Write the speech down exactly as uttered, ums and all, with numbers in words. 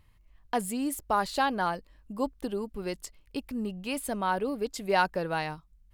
ਅਜ਼ੀਜ਼ ਪਾਸ਼ਾ ਨਾਲ ਗੁਪਤ ਰੂਪ ਵਿੱਚ ਇੱਕ ਨਿੱਘੇ ਸਮਾਰੋਹ ਵਿੱਚ ਵਿਆਹ ਕਰਵਾਇਆ।